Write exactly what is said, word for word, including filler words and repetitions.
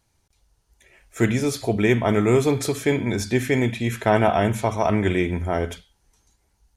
Für dieses Problem eine Lösung zu finden, ist definitiv keine einfache Angelegenheit.